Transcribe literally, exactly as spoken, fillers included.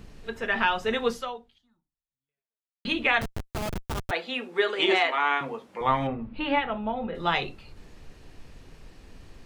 to the house, and it was so cute. He got like he really his had. His mind was blown. He had a moment like.